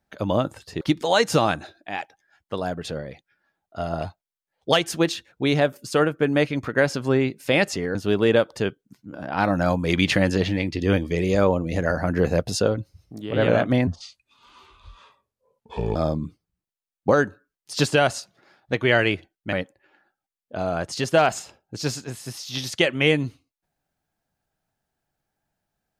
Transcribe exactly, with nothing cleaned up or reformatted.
a month to keep the lights on at the laboratory. Uh, lights, which we have sort of been making progressively fancier as we lead up to, I don't know, maybe transitioning to doing video when we hit our hundredth episode, yeah. whatever that means. Um, word. It's just us. I think we already made it. Uh, it's just us. It's just, it's just, you just get me in.